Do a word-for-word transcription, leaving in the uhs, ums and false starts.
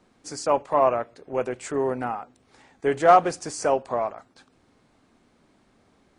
to sell product, whether true or not. Their job is to sell product.